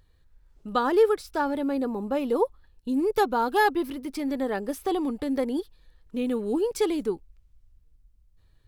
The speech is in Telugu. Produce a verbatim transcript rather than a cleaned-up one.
బాలీవుడ్ స్థావరమైన ముంబైలో ఇంత బాగా అభివృద్ధి చెందిన రంగస్థలం ఉంటుందని నేను ఊహించలేదు.